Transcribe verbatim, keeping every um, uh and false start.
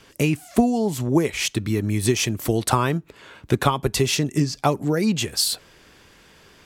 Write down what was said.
A fool's wish to be a musician full-time. The competition is outrageous.